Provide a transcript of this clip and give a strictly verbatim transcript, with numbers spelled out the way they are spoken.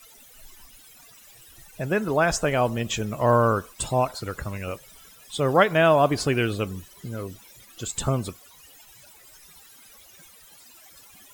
And then the last thing I'll mention are talks that are coming up. So right now, obviously, there's um, you know, just tons of